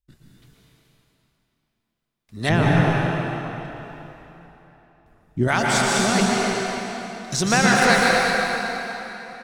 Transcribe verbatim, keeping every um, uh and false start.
Now, you're absolutely right. As a matter of fact,